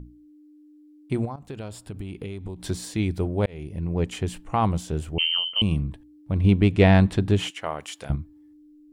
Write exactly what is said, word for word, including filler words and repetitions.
He wanted us to be able to see the way in which his promises were redeemed when he began to discharge them.